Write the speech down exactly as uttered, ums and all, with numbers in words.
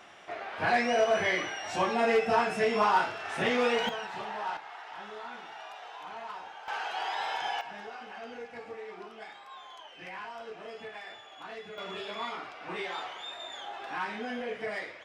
கலைஞர் அவர்கள் சொன்னதைத்தான் செய்வார், செய்வதைத்தான் சொல்வார். அதுதான் அதெல்லாம் நடந்திருக்கக்கூடிய உண்மை. யாராவது மறைத்திட மறைத்திட முடியுமா? முடியாது. நான் இன்னும் இருக்கிறேன்.